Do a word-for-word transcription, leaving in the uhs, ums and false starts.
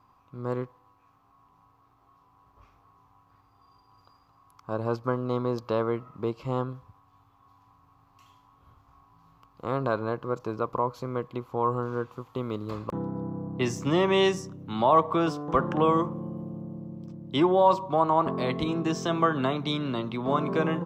married. Her husband name is David Beckham, and her net worth is approximately four hundred fifty million dollars. His name is Marcus Butler. He was born on eighteenth December nineteen ninety-one. Current